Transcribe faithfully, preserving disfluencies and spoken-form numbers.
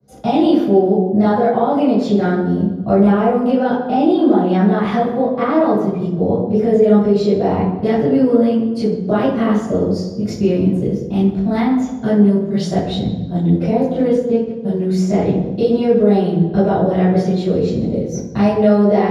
Any fool, now they're all gonna cheat on me. Or now I don't give out any money. I'm not helpful at all to people because they don't pay shit back. You have to be willing to bypass those experiences and plant a new perception, a new characteristic, a new setting in your brain about whatever situation it is. I know that